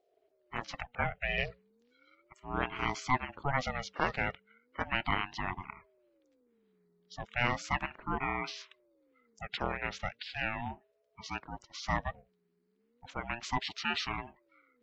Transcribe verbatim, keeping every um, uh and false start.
And for the Batman, if Red has seven quarters in his pocket, then my dimes are there. So if he has seven quarters, they're telling us that Q is equal to seven. Performing substitution,